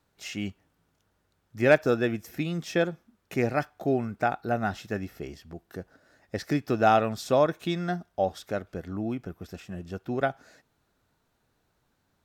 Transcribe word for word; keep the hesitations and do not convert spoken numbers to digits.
diretto da David Fincher, che racconta la nascita di Facebook. È scritto da Aaron Sorkin, Oscar per lui, per questa sceneggiatura.